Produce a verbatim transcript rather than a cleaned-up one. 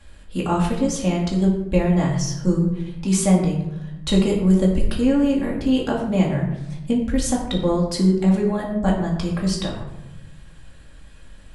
He offered his hand to the Baroness, who, descending, took it with a peculiarity of manner imperceptible to every one but Monte Cristo.